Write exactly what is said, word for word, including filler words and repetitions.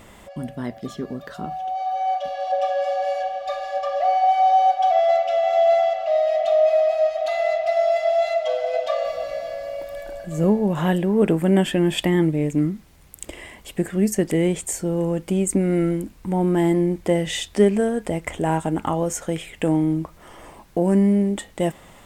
und weibliche Urkraft. So, hallo, du wunderschönes Sternwesen. Ich begrüße dich zu diesem Moment der Stille, der klaren Ausrichtung und der